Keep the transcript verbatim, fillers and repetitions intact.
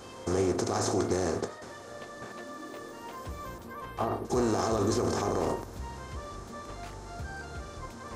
ميت تطلع اسمه التهاب. كل عضله جسمه بتتحرك.